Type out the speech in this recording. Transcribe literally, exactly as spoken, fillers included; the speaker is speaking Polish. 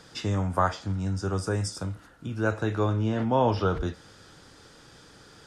sieją waśń między rodzeństwem i dlatego nie może być